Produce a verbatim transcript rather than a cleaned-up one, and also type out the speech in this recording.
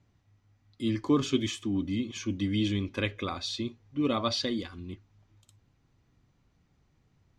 Il corso di studi, suddiviso in tre classi, durava sei anni.